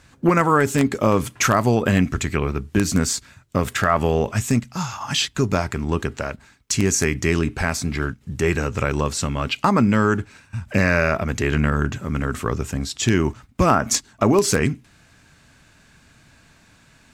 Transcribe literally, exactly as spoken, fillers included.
Whenever I think of travel, and in particular the business of travel, I think, oh, I should go back and look at that T S A daily passenger data that I love so much. I'm a nerd. Uh, I'm a data nerd. I'm a nerd for other things too. But I will say,